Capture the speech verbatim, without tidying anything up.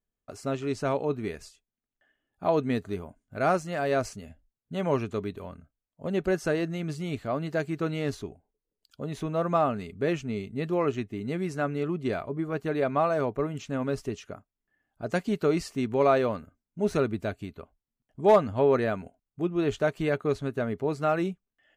a snažili sa ho odviesť. A odmietli ho. Rázne a jasne. Nemôže to byť on. On je predsa jedným z nich a oni takíto nie sú. Oni sú normálni, bežní, nedôležití, nevýznamní ľudia, obyvatelia malého provinčného mestečka. A takýto istý bol aj on. Musel byť takýto. Von, hovoria mu. Buď budeš taký, ako sme ťa my poznali,